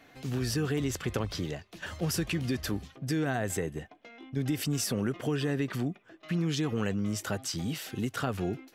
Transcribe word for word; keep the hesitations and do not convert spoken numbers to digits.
Vous aurez l'esprit tranquille. On s'occupe de tout, de A à Z. Nous définissons le projet avec vous, puis nous gérons l'administratif, les travaux